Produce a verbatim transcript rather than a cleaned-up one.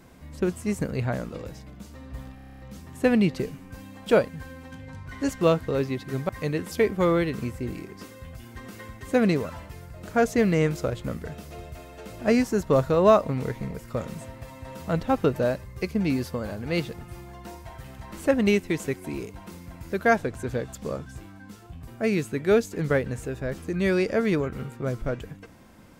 so it's decently high on the list. seventy-two. Join. This block allows you to combine, and it's straightforward and easy to use. seventy-one. Costume name slash number. I use this block a lot when working with clones. On top of that, it can be useful in animations. seventy through sixty-eight. The graphics effects blocks. I use the ghost and brightness effects in nearly every one of my projects.